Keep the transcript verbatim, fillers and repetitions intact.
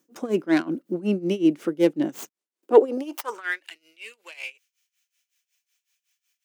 playground, we need forgiveness. But we need to learn a new way